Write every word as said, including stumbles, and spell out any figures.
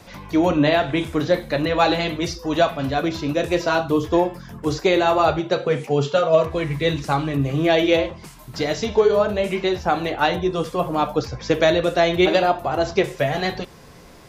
कि वो नया बिग प्रोजेक्ट करने वाले हैं मिस पूजा पंजाबी सिंगर के साथ दोस्तों। उसके अलावा अभी तक कोई पोस्टर और कोई डिटेल सामने नहीं आई है। जैसी कोई और नई डिटेल सामने आएगी दोस्तों हम आपको सबसे पहले बताएंगे। अगर आप पारस के फैन हैं तो